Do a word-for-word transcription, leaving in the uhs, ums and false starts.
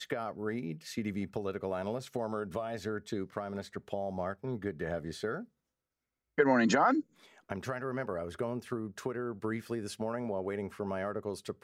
Scott Reed, C T V political analyst, former advisor to Prime Minister Paul Martin. Good to have you, sir. Good morning, John. I'm trying to remember. I was going through Twitter briefly this morning while waiting for my articles to